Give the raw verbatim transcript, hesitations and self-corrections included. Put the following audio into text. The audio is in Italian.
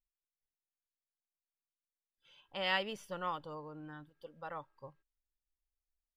E hai visto Noto con tutto il barocco?